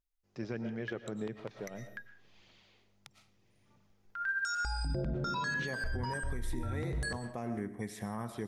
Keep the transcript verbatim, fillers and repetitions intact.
Tes animés japonais préférés? Japonais préférés, on parle de préférence, je